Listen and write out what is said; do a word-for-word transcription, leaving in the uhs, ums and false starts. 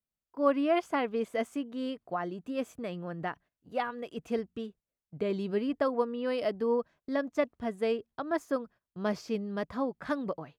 Courier service ꯑꯁꯤꯒꯤ quality ꯑꯁꯤꯅ ꯑꯩꯉꯣꯟꯗ ꯌꯥꯝꯅ ꯏꯊꯤꯜ ꯄꯤ꯫ ꯗꯦꯂꯤꯚꯔꯤ ꯇꯧꯕ ꯃꯤꯑꯣꯏ ꯑꯗꯨ ꯂꯝꯆꯠ ꯐꯖꯩ ꯑꯃꯁꯨꯡ ꯃꯁꯤꯟ ꯃꯊꯧ ꯈꯪꯕ ꯑꯣꯏ꯫